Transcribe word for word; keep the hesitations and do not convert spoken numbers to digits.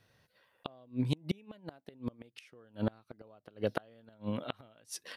Um, hindi man natin ma-make sure na nakakagawa talaga tayo ng, ah, s